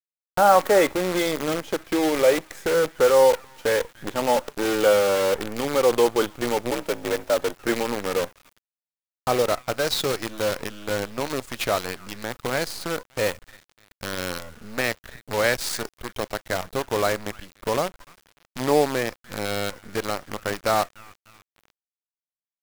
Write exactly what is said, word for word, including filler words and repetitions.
Ah, ok, quindi non c'è più la X, però c'è, diciamo, il, il numero dopo il primo punto è diventato il primo numero. Allora, adesso il, il nome ufficiale di macOS è eh, macOS tutto attaccato con la M piccola, nome eh, della località